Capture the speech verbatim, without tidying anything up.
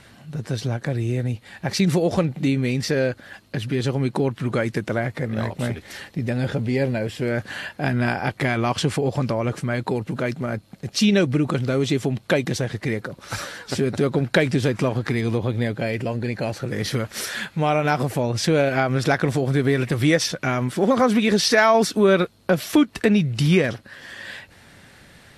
Dit is lekker hier nie. Ek sien vanoggend die mense is besig om die kortbroek uit te trek en ja, ek my, die dinge gebeur nou so en uh, ek uh, lag so vanoggend haal ek vir my 'n kortbroek uit, maar 'n chino broek as nou as jy vir hom kyk is hy gekrekel. So toe ek hom kyk toe hy klaar gekrekel, dog ek nee, okay, hy het lank in die kas gelê so. Maar in 'n geval, so um, is lekker om vanoggend weer te wees. Um, vanoggend gaan ons 'n bietjie gesels oor 'n voet in die deur.